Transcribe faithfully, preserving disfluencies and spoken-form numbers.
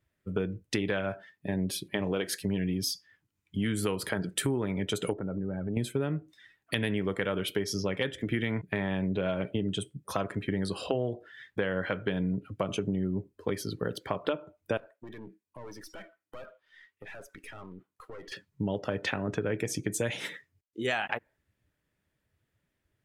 the data and analytics communities use those kinds of tooling, it just opened up new avenues for them. And then you look at other spaces like edge computing and uh, even just cloud computing as a whole. There have been a bunch of new places where it's popped up that we didn't always expect, but it has become quite multi-talented, I guess you could say. Yeah. I-